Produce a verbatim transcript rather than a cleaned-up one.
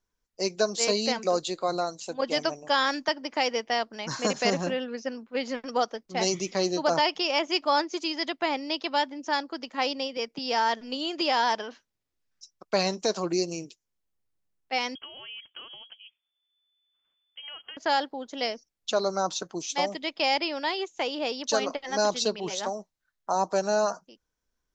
एकदम सही देखते हैं हम तो। लॉजिक वाला आंसर मुझे दिया तो मैंने। कान तक दिखाई देता है अपने, मेरी पेरिफेरल विजन विजन बहुत अच्छा है। नहीं दिखाई तू देता। बता कि ऐसी कौन सी चीज है जो पहनने के बाद इंसान को दिखाई नहीं देती यार? नींद यार। पहनते थोड़ी है नींद। पहन साल पूछ ले। चलो मैं आपसे पूछता मैं हूँ। तुझे कह रही हूँ ना, ये सही है, ये चलो पॉइंट है ना, मैं तुझे आपसे नहीं पूछता मिलेगा। हूँ। आप है ना, ठीक।